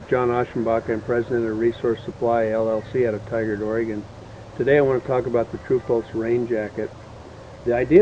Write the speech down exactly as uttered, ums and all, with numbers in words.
John Aschenbach. I'm president of Resource Supply L L C out of Tigard, Oregon. Today I want to talk about the TruPulse rain jacket. The idea